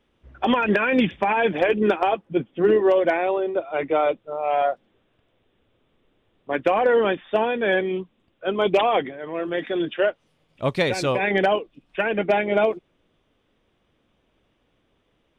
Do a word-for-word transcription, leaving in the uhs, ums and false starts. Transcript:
I'm on ninety-five heading up through Rhode Island. I got uh, my daughter, my son, and and my dog, and we're making the trip. Okay, trying so to bang it out, trying to bang it out.